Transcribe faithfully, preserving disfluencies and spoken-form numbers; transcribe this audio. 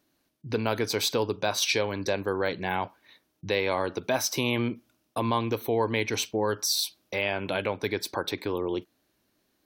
the Nuggets are still the best show in Denver right now. They are the best team among the four major sports, and I don't think it's particularly